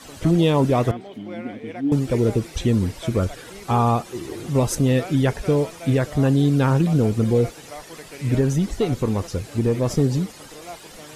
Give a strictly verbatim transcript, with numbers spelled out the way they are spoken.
tune a udělá to to bude to příjemný, super. A vlastně jak to, jak na ní nahlídnout, nebo kde vzít ty informace, kde vlastně vzít